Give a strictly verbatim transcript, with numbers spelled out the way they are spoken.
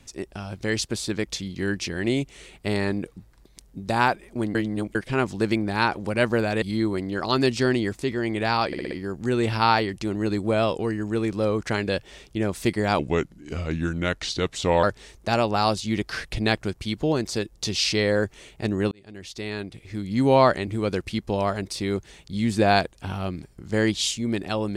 uh, very specific to your journey. And that when you're, you know, you're kind of living that, whatever that is, you, and you're on the journey, you're figuring it out, you're really high, you're doing really well, or you're really low, trying to, you know, figure out what uh, your next steps are. That allows you to c- connect with people and to, to share and really understand who you are and who other people are, and to use that um, very human element